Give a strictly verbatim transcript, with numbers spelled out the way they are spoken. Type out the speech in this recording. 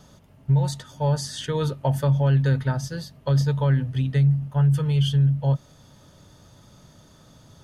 Most horse shows offer halter classes, also called breeding, conformation, or